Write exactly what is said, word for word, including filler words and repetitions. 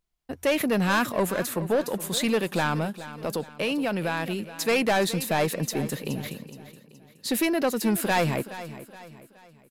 tegen Den Haag over het verbod op fossiele reclame dat op één januari tweeduizend vijfentwintig inging. Ze vinden dat het hun vrijheid